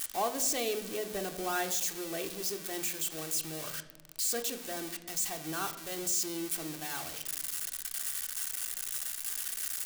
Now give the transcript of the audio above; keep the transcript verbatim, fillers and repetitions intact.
All the same, he had been obliged to relate his adventures once more, such of them as had not been seen from the valley.